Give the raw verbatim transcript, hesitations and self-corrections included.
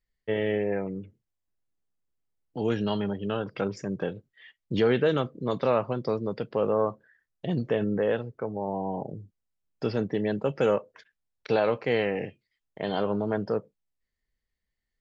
Eh, uy, no, me imagino el call center. Yo ahorita no, no trabajo, entonces no te puedo entender como tu sentimiento, pero claro que en algún momento